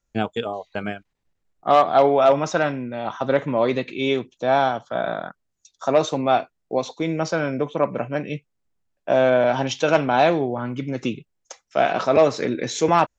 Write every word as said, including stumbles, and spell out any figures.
هنا وكده، اه تمام. اه او او مثلا حضرتك مواعيدك ايه وبتاع، ف خلاص هم واثقين مثلا ان دكتور عبد الرحمن ايه، آه هنشتغل معاه وهنجيب نتيجة. فخلاص ال- السمعة